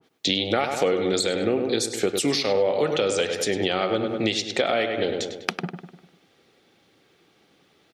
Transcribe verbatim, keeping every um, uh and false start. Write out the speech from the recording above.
Die nachfolgende Sendung ist für Zuschauer unter sechzehn Jahren nicht geeignet.